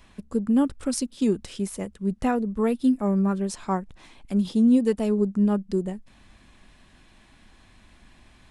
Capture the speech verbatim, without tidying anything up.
I could not prosecute, he said, without breaking our mother's heart, and he knew that I would not do that.